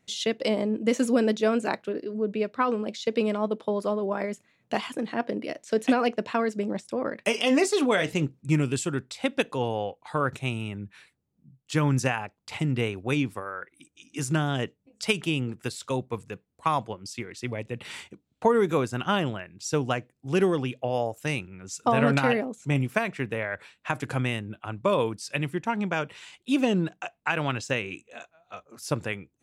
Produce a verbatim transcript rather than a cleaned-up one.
ship in. This is when the Jones Act w- would be a problem, like shipping in all the poles, all the wires. That hasn't happened yet. So it's not like the power is being restored. And, and this is where I think, you know, the sort of typical hurricane Jones Act ten-day waiver is not taking the scope of the problem seriously, right? That Puerto Rico is an island. So like literally all things all that are materials. Not manufactured there have to come in on boats. And if you're talking about even, I don't want to say uh, something